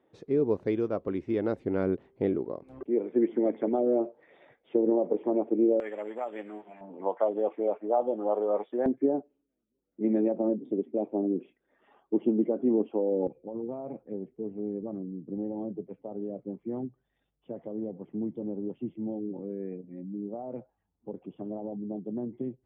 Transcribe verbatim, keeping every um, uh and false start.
É o voceiro da Policía Nacional en Lugo. Aquí recibiste unha chamada sobre unha persona ferida de gravidade no local de ocio da cidade, no barrio da Residencia. Inmediatamente se desplazan os, os indicativos ao, ao lugar e despois de, bueno, en primeiro momento prestarlle atención, xa que había pues, moito nerviosismo eh, no lugar porque sangraba abundantemente.